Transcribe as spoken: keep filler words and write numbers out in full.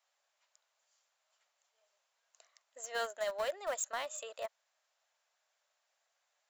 звездные войны восьмая серия